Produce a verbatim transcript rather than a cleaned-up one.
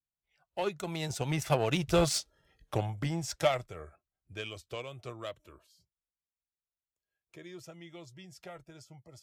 Hoy comienzo mis favoritos con Vince Carter de los Toronto Raptors. Queridos amigos, Vince Carter es un personaje